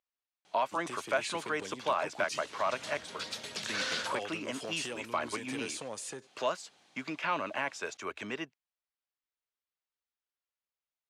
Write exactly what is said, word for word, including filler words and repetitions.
Offering professional-grade supplies backed by product experts, so you can quickly and easily find what you need. Plus, you can count on access to a committed